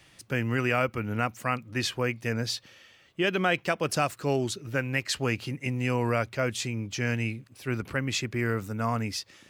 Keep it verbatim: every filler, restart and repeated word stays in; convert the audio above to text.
It's been really open and upfront this week, Dennis. You had to make a couple of tough calls the next week in, in your uh, coaching journey through the premiership era of the nineties.